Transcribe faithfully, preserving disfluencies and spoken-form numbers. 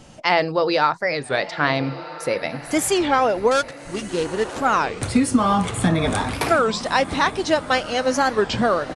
And what we offer is that time savings. To see how it worked, we gave it a try. Too small, sending it back. First, I package up my Amazon return.